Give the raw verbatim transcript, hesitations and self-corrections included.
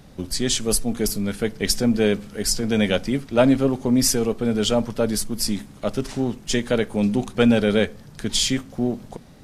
și vă spun că este un efect extrem de, extrem de negativ. La nivelul Comisiei Europene deja am purtat discuții atât cu cei care conduc P N R R, cât și cu